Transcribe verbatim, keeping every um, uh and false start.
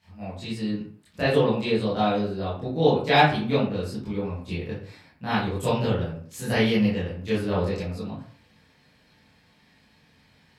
哦，其实在做溶接的时候大家都知道，不过家庭用的是不用溶接的，那有装的人是在业内的人就知道我在讲什么。